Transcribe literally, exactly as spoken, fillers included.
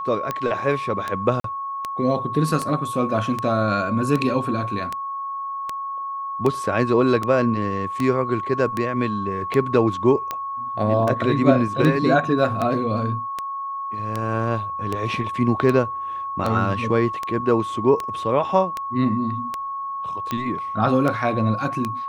اكتر اكله حرشه بحبها. اه كنت لسه اسالك السؤال ده عشان انت مزاجي قوي في الاكل يعني. بص، عايز اقول لك بقى ان في راجل كده بيعمل كبده وسجق. اه انت الاكله ليك دي بقى، انت ليك بالنسبه في لي، الاكل ده، ايوه ايوه. ياه العيش الفينو كده ايوه مع بالظبط. شويه الكبده والسجق بصراحه امم. خطير. انا عايز اقول لك حاجه، انا الاكل